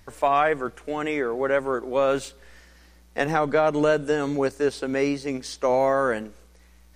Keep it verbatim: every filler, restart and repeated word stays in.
or five or twenty or whatever it was, and how God led them with this amazing star, and